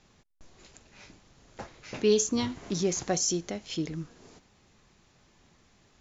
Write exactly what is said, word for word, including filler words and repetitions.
песня еспосито фильм